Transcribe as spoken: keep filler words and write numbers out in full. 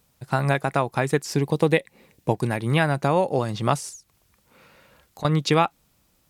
考え方を解説することで僕なりにあなたを応援します。こんにちは。